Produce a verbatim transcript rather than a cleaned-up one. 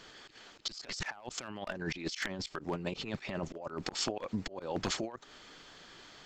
Discuss how thermal energy is transferred when making a pan of water before boil before